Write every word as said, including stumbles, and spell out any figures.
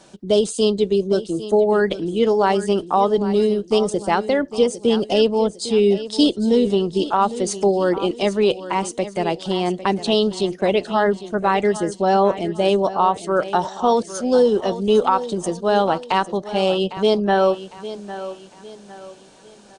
They seem to be looking forward and utilizing all the new things that's out there, just being able to keep moving the office forward in every aspect that I can. I'm changing credit card providers as well, and they will offer a whole slew of new options as well, like Apple Pay, Venmo.